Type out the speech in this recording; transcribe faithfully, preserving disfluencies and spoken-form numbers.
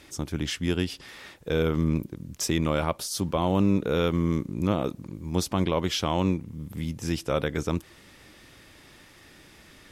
Es ist natürlich schwierig, ähm, zehn neue Hubs zu bauen. Ähm, ne, muss man, glaube ich, schauen, wie sich da der Gesamt